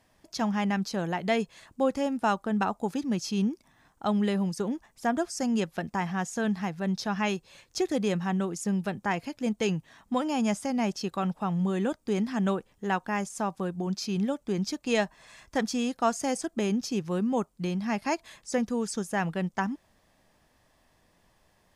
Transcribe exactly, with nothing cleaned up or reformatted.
Trong hai năm trở lại đây, bồi thêm vào cơn bão covid mười chín. Ông Lê Hùng Dũng, Giám đốc Doanh nghiệp Vận tải Hà Sơn Hải Vân cho hay, trước thời điểm Hà Nội dừng vận tải khách liên tỉnh, mỗi ngày nhà xe này chỉ còn khoảng mười lốt tuyến Hà Nội, Lào Cai so với bốn mươi chín lốt tuyến trước kia. Thậm chí có xe xuất bến chỉ với một đến hai khách, doanh thu sụt giảm gần tám.